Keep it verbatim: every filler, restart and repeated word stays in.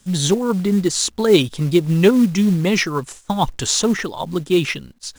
absorbed in display, can give no due measure of thought to social obligations,